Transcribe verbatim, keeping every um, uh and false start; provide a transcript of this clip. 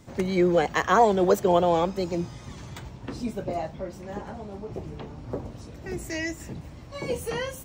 for you. I, I don't know what's going on. I'm thinking she's a bad person. I, I don't know what to do. Hey, sis. Hey, sis.